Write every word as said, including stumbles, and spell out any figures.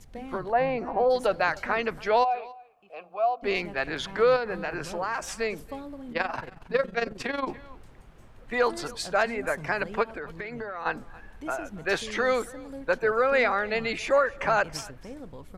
for laying hold of that kind of joy and well-being that is good and that is lasting. Yeah, there have been two fields of study that kind of put their finger on uh, this truth, that there really aren't any shortcuts